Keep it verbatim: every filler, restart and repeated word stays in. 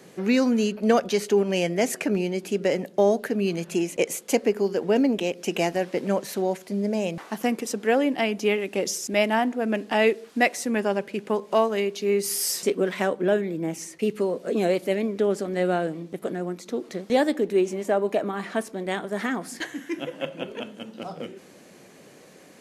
Real need, not just only in this community, but in all communities. It's typical that women get together, but not so often the men. I think it's a brilliant idea. It gets men and women out, mixing with other people, all ages. It will help loneliness. People, you know, if they're indoors on their own, they've got no one to talk to. The other good reason is I will get my husband out of the house.